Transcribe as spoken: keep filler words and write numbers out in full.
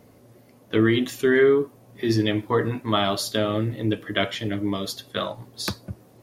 The read-through is an important milestone in the production of most films.